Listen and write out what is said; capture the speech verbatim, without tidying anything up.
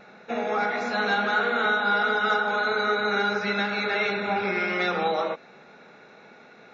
أحسن ما أنزل إليكم من ربكم